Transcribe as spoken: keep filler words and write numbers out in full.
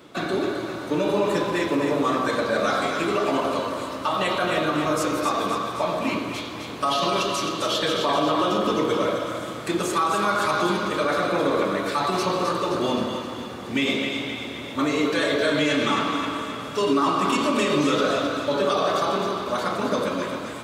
কিন্তু কোনো কোনো ক্ষেত্রে কোনো কোনো মানুষ দেখা যায় রাখে, এগুলো আমার কথা। আপনি একটা মেয়ের নাম করেছেন ফাতেমা, কমপ্লিট, তার সঙ্গে তার শেষ বাবার নামটা যুক্ত করতে পারে, কিন্তু ফাতেমা খাতুন এটা রাখার কোনো দরকার নেই। খাতুন শব্দটা তো বোন, মেয়ে, মানে এটা এটা মেয়ের নাম, তো নাম থেকেই তো মেয়ে বোঝা যায়, অতএব আপনার খাতুন রাখার কোনো দরকার নেই।